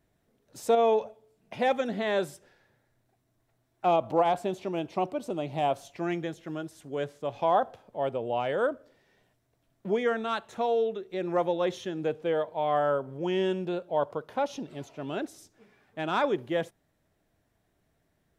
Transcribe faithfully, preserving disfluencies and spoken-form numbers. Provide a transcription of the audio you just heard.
So heaven has a brass instrument and trumpets, and they have stringed instruments with the harp or the lyre. We are not told in Revelation that there are wind or percussion instruments, and I would guess